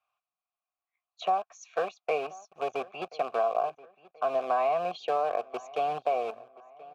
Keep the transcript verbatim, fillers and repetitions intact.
Chalk's first base was a beach umbrella on the Miami shore of Biscayne Bay.